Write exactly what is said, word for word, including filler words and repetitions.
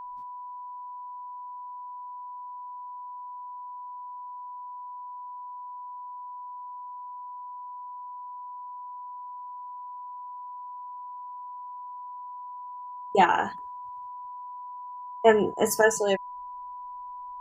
Yeah. And especially